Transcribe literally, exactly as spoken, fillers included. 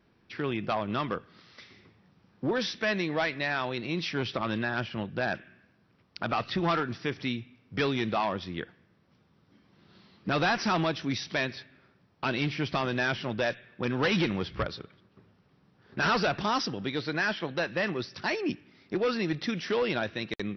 trillion dollar number. We're spending right now in interest on the national debt about two hundred fifty billion dollars a year. Now, that's how much we spent on interest on the national debt when Reagan was president. Now, how's that possible? Because the national debt then was tiny. It wasn't even two trillion dollars, I think, in